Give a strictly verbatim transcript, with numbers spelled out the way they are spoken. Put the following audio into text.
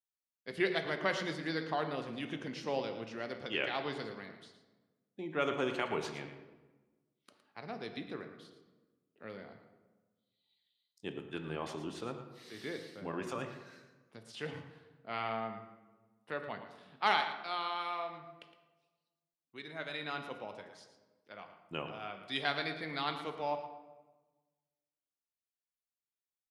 If you're like, my question is, if you're the Cardinals and you could control it, would you rather play yeah. the Cowboys or the Rams? I think you'd rather play the Cowboys again. I don't know. They beat the Rams early on. Yeah, but didn't they also lose to them? They did. More recently? That's true. Um, fair point. All right. Um, we didn't have any non-football takes at all. No. Uh, do you have anything non-football?